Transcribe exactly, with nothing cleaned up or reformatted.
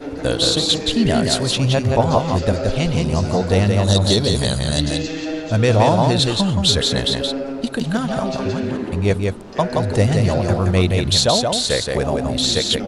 the six peanuts which he had bought with the penny Uncle Daniel had given him, and amid all his homesickness, he could not help wondering if Uncle Daniel ever made himself sick with only six